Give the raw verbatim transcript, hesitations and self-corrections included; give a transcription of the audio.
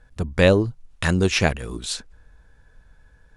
The Bell and the Shadows.